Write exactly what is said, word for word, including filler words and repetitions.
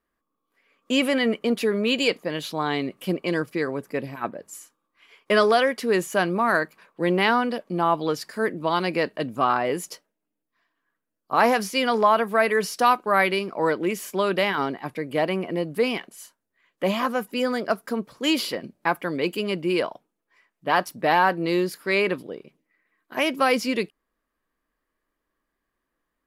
Even an intermediate finish line can interfere with good habits. In a letter to his son Mark, renowned novelist Kurt Vonnegut advised, "I have seen a lot of writers stop writing or at least slow down after getting an advance. They have a feeling of completion after making a deal. That's bad news creatively. I advise you to